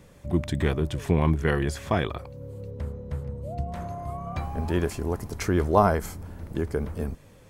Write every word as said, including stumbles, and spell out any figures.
grouped together to form various phyla. Indeed, if you look at the tree of life, you can in